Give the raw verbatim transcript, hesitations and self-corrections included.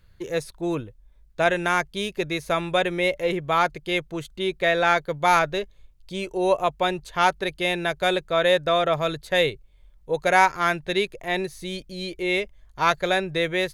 School, तरनाकीक दिसम्बरमे एहि बातके पुष्टि कयलाक बाद कि ओ अपन छात्रकेँ नकल करय दऽ रहल छै, ओकरा आन्तरिक एनसीइए आकलन देबय।